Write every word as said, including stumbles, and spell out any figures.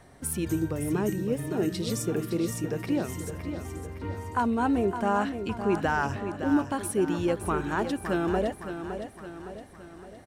Sido em banho-maria antes de ser oferecido à criança. Amamentar e cuidar, uma parceria com a Rádio Câmara